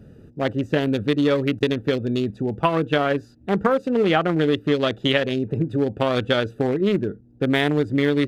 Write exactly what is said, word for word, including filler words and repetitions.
Like he said in the video, he didn't feel the need to apologize. And personally, I don't really feel like he had anything to apologize for either. The man was merely